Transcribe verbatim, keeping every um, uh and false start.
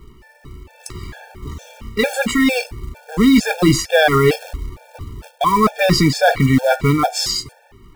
Infantry, reasonably scary. Armor piercing secondary weapon, that's